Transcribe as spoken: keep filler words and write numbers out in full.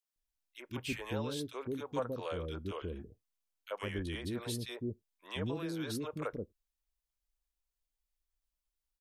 и подчинялась только Барклаю де Толли. Об ее деятельности не было известно практически.